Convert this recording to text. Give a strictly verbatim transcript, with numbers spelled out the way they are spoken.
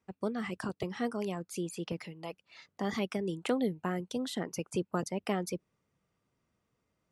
日本來係確定香港有自治嘅權力，但係近年中聯辦經常直接或者間接